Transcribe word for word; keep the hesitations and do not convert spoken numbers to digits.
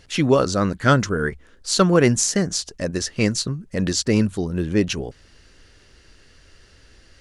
She was, on the contrary, somewhat incensed at this handsome and disdainful individual.